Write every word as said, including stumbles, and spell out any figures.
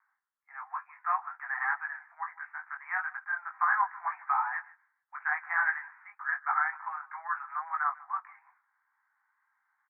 you know, what you thought was going to happen is forty percent for the other, but then the final twenty-five, which I counted in secret behind closed doors with no one else looking,